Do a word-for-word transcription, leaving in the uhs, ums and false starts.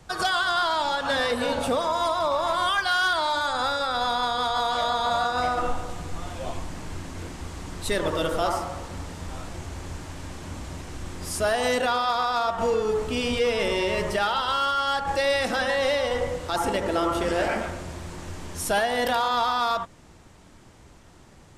नहीं छोड़ा। शेर बतौर खास। सैराब किए जाते हैं, हासिल कलाम शेर है। सैराब